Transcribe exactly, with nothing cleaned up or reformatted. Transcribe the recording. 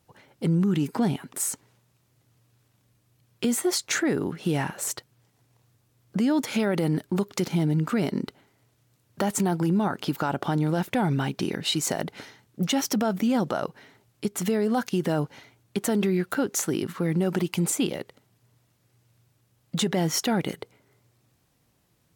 and moody glance. "Is this true?" he asked. The old harridan looked at him and grinned. "That's an ugly mark you've got upon your left arm, my dear," she said, "just above the elbow. It's very lucky, though. It's under your coat sleeve where nobody can see it." Jabez started.